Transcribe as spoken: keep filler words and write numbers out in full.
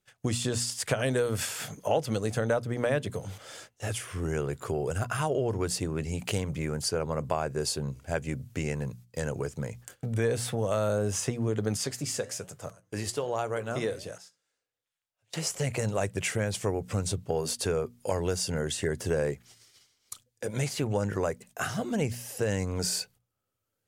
which just kind of ultimately turned out to be magical. That's really cool. And how old was he when he came to you and said, "I'm going to buy this and have you be in, in in it with me"? This was, he would have been sixty-six at the time. Is he still alive right now? He is, yes. Just thinking like the transferable principles to our listeners here today, it makes you wonder, like, how many things